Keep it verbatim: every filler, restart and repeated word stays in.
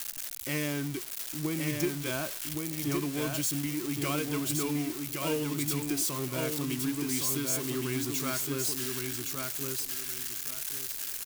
And when and we did that, when we you know, the world that, just immediately got it. There was no, got oh, it. let me take no, this song back, oh, let me re-release this, let me arrange the track list, let me arrange the track list.